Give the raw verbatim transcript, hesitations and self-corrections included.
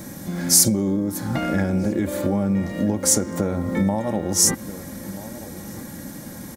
smooth, and if one looks at the models,